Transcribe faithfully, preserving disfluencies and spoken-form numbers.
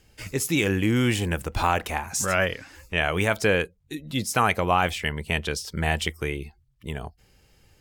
It's the illusion of the podcast. Right. Yeah, we have to, it's not like a live stream. We can't just magically, you know,